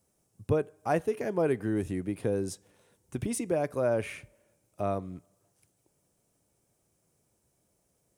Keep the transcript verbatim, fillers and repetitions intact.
but I think I might agree with you because the P C Backlash, um,